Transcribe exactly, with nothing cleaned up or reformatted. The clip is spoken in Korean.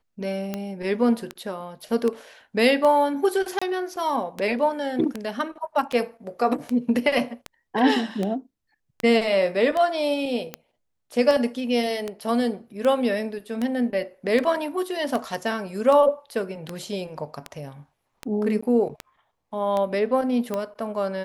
네, 멜번 좋죠. 저도 멜번, 호주 살면서 멜번은 근데 한 번밖에 못 가봤는데, 아, 그러세요? 네, 멜번이 제가 느끼기엔 저는 유럽 여행도 좀 했는데, 멜번이 호주에서 가장 유럽적인 도시인 것 같아요. 음, 그리고 어, 멜번이 좋았던 거는